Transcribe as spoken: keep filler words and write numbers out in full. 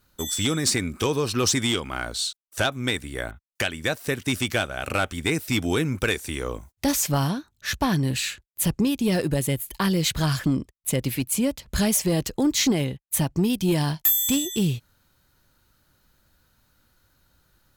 Traducciones en todos los idiomas. Zap Media. Calidad certificada, rapidez y buen precio. Das war Spanisch. Zap Media übersetzt alle Sprachen. Zertifiziert, preiswert und schnell. zapmedia punkt de